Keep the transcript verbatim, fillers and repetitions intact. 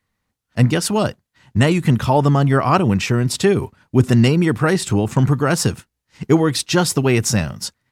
And guess what? Now you can call them on your auto insurance too with the Name Your Price tool from Progressive. It works just the way it sounds.